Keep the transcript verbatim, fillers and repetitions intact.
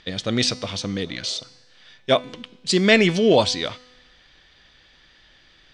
eihän sitä missä tahansa mediassa. Ja siinä meni vuosia.